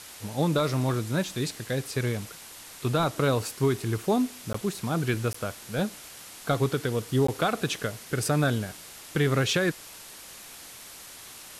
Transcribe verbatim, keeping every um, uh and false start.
Он даже может знать, что есть какая-то си эр эм-ка. Туда отправился твой телефон, допустим, адрес доставки, да? Как вот эта вот его карточка персональная превращает